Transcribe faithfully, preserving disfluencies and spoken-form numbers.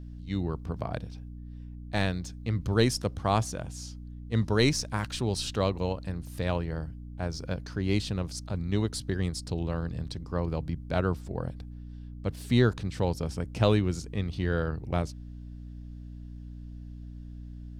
you were provided. And embrace the process. Embrace actual struggle and failure as a creation of a new experience to learn and to grow. They'll be better for it. But fear controls us. Like Kelly was in here last